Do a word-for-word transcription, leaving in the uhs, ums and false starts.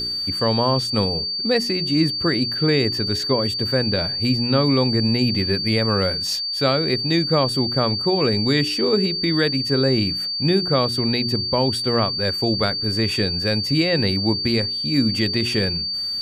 from Arsenal. The message is pretty clear to the Scottish defender. He's no longer needed at the Emirates. So if Newcastle come calling, we're sure he'd be ready to leave. Newcastle need to bolster up their fullback positions, and Tierney would be a huge addition.